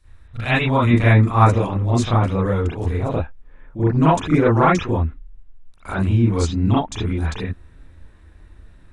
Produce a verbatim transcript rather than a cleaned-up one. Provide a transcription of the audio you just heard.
But anyone who came either on one side of the road or the other would not be the right one, and he was not to be let in.